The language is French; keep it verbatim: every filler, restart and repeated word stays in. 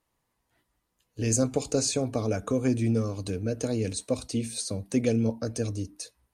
Les importations par la Corée du Nord de matériel sportif sont également interdites.